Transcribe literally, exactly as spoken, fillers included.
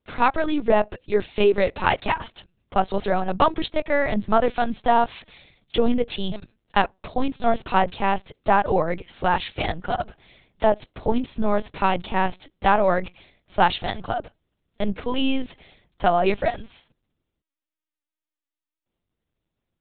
properly rep your favorite podcast. Plus, we'll throw in a bumper sticker and some other fun stuff. Join the team at pointsnorthpodcast.org slash fan club. That's pointsnorthpodcast.org slash fan club. And please tell all your friends.